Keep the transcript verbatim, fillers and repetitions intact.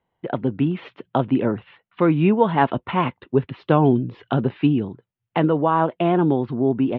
of the beasts of the earth. For you will have a pact with the stones of the field, and the wild animals will be